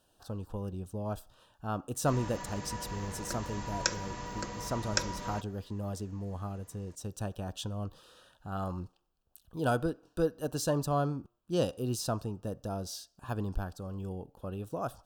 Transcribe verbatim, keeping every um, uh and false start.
on your quality of life. Um, it's something that takes experience. It's something that, you know, sometimes it's hard to recognise, even more harder to, to take action on. Um, you know, but, but at the same time, yeah, it is something that does have an impact on your quality of life.